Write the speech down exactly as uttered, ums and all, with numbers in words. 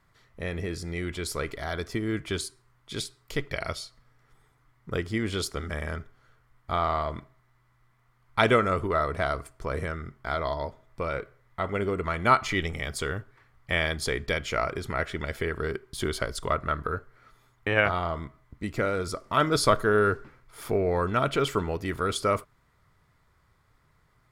and his new just like attitude just just kicked ass. Like he was just the man. Um, I don't know who I would have play him at all, but I'm going to go to my not cheating answer and say Deadshot is my, actually my favorite Suicide Squad member. Yeah. Um, because I'm a sucker for not just for multiverse stuff,